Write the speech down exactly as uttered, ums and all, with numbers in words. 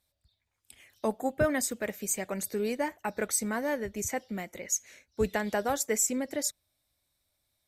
Ocupa una superfície construïda aproximada de disset metres, vuitanta-dos decímetres quadrats.